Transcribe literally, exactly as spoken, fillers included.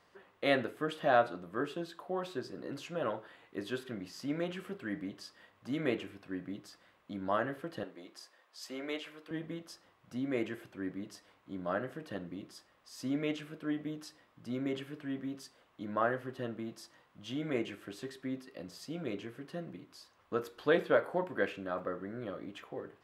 And the first halves of the verses, choruses, and instrumental is just going to be C major for three beats, D major for three beats, E minor for ten beats, C major for three beats, D major for three beats, E minor for ten beats, C major for three beats, D major for three beats, E minor for ten beats, G major for six beats, and C major for ten beats. Let's play through that chord progression now by ringing out each chord.